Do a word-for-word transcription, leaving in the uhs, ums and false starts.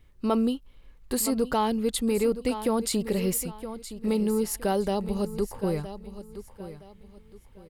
Mummy, ਤੁਸੀਂ ਦੁਕਾਨ ਵਿੱਚ ਮੇਰੇ ਉੱਤੇ ਕਿਉਂ ਚੀਕ ਰਹੇ ਸੀ? ਮੈਨੂੰ ਇਸ ਗੱਲ ਦਾ ਬਹੁਤ ਦੁੱਖ ਹੋਇਆ।